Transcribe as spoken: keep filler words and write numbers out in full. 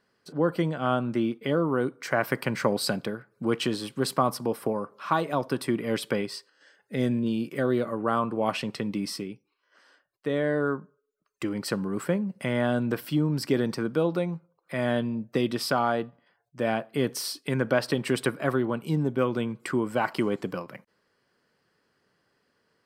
working on the Air Route Traffic Control Center, which is responsible for high-altitude airspace in the area around Washington, D C They're doing some roofing, and the fumes get into the building, and they decide that it's in the best interest of everyone in the building to evacuate the building.